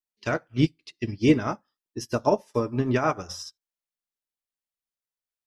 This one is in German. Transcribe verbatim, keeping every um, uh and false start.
Spieltag liegt im Jänner des darauffolgenden Jahres.